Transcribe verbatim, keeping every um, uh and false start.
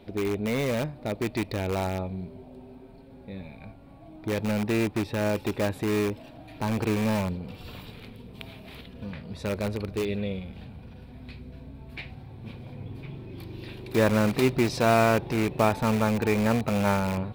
seperti ini ya, tapi di dalam ya, biar nanti bisa dikasih tangkringan. hmm, misalkan seperti ini, biar nanti bisa dipasang tangkringan tengah.